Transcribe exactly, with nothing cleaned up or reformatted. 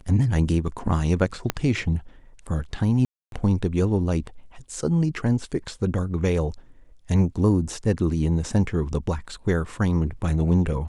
and then I gave a cry of exultation, for a tiny point of yellow light had suddenly transfixed the dark veil, and glowed steadily in the center of the black square framed by the window.